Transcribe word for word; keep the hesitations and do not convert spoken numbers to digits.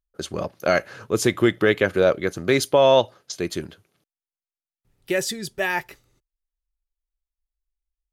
as well. All right, let's take a quick break. After that, we got some baseball. Stay tuned. Guess who's back?